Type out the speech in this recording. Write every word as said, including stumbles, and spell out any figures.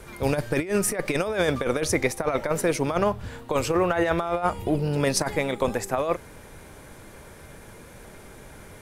Una experiencia que no deben perderse y que está al alcance de su mano con solo una llamada, un mensaje en el contestador.